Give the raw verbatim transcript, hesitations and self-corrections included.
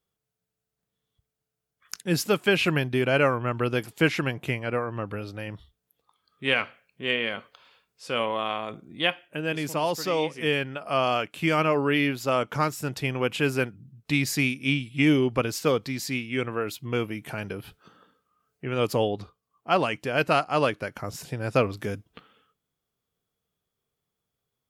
It's the fisherman dude. I don't remember. The fisherman king. I don't remember his name. Yeah. Yeah, yeah. So, uh, yeah. And then he's also in uh, Keanu Reeves' uh, Constantine, which isn't D C E U, but it's still a D C Universe movie, kind of. Even though it's old. I liked it. I thought I liked that Constantine. I thought it was good.